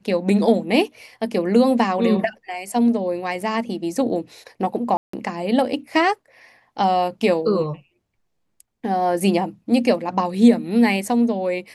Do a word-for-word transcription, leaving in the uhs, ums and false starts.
kiểu, bình ổn ấy, ờ, kiểu, lương vào đều Ừm. đặn này, xong rồi ngoài ra thì ví dụ nó cũng có những cái lợi ích khác, ờ, kiểu Ừ. ờ, gì nhỉ? Như kiểu là bảo hiểm này, xong rồi